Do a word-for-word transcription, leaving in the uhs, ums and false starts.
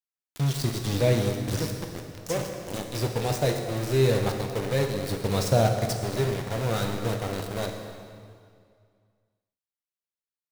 tous ces études-là, ils, ils ont commencé à exposer, Martin Kolbeck, ils ont commencé à exposer, mais vraiment à un niveau international.